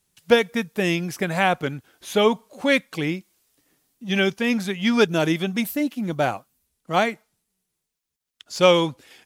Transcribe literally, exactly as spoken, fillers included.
unexpected things can happen so quickly, you know, things that you would not even be thinking about, right? So